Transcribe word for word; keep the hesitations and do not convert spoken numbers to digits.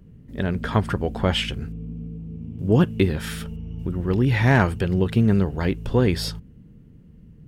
an uncomfortable question. What if we really have been looking in the right place?